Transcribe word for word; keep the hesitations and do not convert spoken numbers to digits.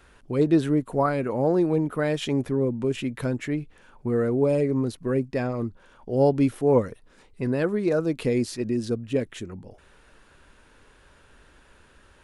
Weight is required only when crashing through a bushy country where a wagon must break down all before it. In every other case, it is objectionable.